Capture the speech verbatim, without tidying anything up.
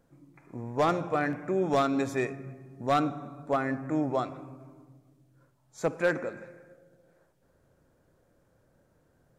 One point two one में से one point two one subtract कर दें।